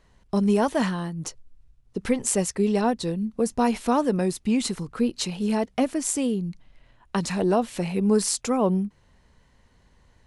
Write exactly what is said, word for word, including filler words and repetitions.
On the other hand, the Princess Guilliadun was by far the most beautiful creature he had ever seen, and her love for him was strong.